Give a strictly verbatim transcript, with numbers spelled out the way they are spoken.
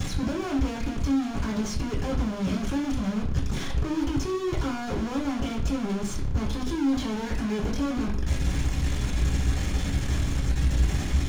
So they want to continue our dispute openly in front of him, but we continued our warlike activities by kicking each other under the table.